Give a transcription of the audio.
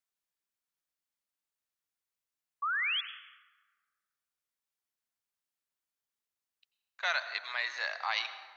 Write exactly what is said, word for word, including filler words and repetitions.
Cara, mas é, aí